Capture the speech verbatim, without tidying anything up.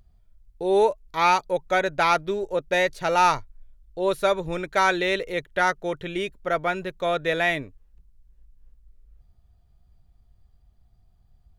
ओ आ ओकर दादू ओतय छलाह, ओसभ हुनका लेल एकटा कोठलीक प्रबन्ध कऽ देलनि।